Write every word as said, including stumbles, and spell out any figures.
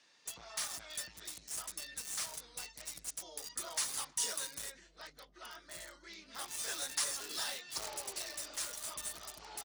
Please, I'm in the zone like AIDS full blown. I'm killing it like a blind man reading. I'm feeling it like, oh, yeah.